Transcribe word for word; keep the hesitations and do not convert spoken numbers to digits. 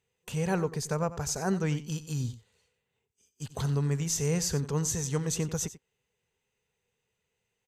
qué era lo que estaba pasando. Y, y, y, y cuando me dice eso, entonces yo me siento así.